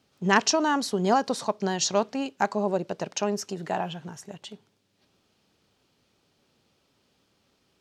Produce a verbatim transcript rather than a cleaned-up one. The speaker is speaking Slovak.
Na čo nám sú neletoschopné šroty, ako hovorí Peter Pčolinský, v garážach na Sliači?